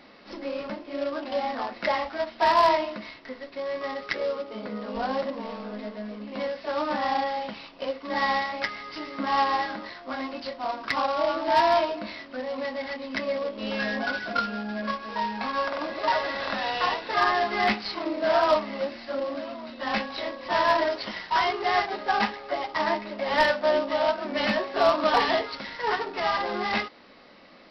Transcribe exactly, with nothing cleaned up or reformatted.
To be with you again, I'll sacrifice. Cause the feeling that I feel within the world and world doesn't make me feel so high. It's nice to smile when I get your phone call right, but I'd rather have you here with me and I see you. I thought that you know you're so weak without your touch. I never thought that I could ever love a man so much. I've gotta let